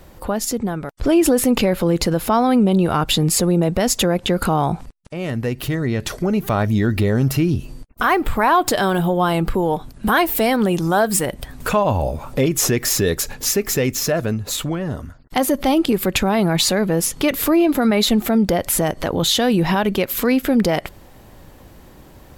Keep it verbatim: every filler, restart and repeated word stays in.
Requested number. Please listen carefully to the following menu options so we may best direct your call. And they carry a twenty-five year guarantee. I'm proud to own a Hawaiian pool. My family loves it. Call eight six six, six eight seven, S W I M. As a thank you for trying our service, get free information from DebtSet that will show you how to get free from debt.